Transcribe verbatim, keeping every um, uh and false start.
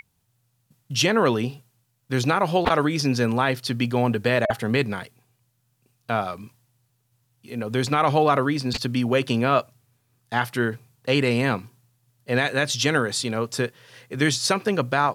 generally, there's not a whole lot of reasons in life to be going to bed after midnight. Um, you know, there's not a whole lot of reasons to be waking up after eight a.m. And that, that's generous, you know, to, there's something about